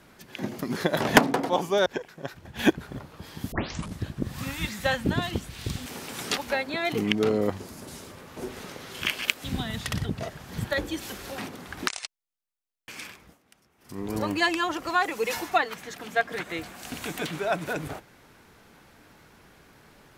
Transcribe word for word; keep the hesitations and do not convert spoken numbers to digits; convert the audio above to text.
Видишь, зазнались, погоняли. Да. Снимаешь эту статистику. Ну, я, я уже говорю, говорю, купальник слишком закрытый. Да, да, да.